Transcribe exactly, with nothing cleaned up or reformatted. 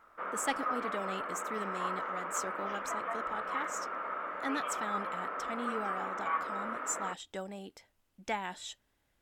The second way to donate is through the main Red Circle website for the podcast, and that's found at tinyurl.com slash donate dash